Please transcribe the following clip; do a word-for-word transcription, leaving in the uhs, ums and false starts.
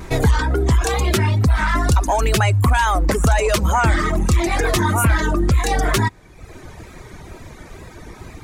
I'm owning my crown because I am her.